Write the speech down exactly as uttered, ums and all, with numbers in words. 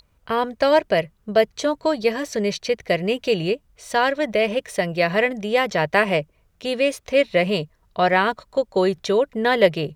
आमतौर पर, बच्चों को यह सुनिश्चित करने के लिए सार्वदैहिक संज्ञाहरण दिया जाता है कि वे स्थिर रहें और आँख को कोई चोट न लगे।